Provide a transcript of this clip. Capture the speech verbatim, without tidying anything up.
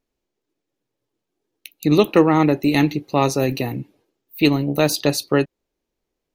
He looked around at the empty plaza again, feeling less desperate.